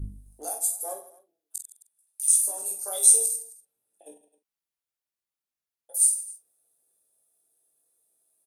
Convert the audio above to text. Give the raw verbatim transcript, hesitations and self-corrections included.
Let's vote this phony crisis and